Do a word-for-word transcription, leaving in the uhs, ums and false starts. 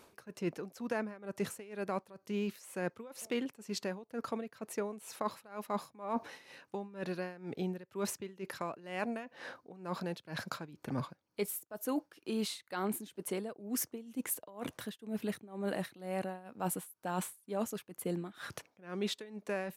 Und zudem haben wir natürlich sehr ein attraktives äh, Berufsbild. Das ist der Hotelkommunikationsfachfrau, Fachmann, wo man ähm, in einer Berufsbildung kann lernen und nachher entsprechend kann weitermachen kann. Jetzt Bazug ist ganz ein spezieller Ausbildungsort. Kannst du mir vielleicht noch mal erklären, was es das ja so speziell macht? Genau, wir stehen äh,